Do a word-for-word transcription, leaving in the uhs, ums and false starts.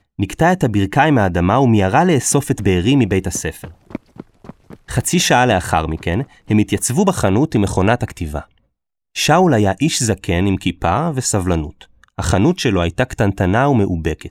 נקטע את הברכיים מהאדמה ומיהרה לאסוף את בארי מבית הספר. חצי שעה לאחר מכן, הם התייצבו בחנות עם מכונת הכתיבה. שאול היה איש זקן עם כיפה וסבלנות. החנות שלו הייתה קטנטנה ומאובקת.